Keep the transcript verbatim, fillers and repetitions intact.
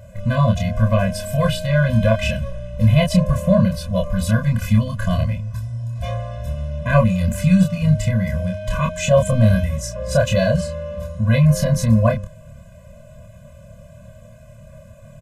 Technology provides forced air induction, enhancing performance while preserving fuel economy. Audi infused the interior with top-shelf amenities, such as rain-sensing wiper,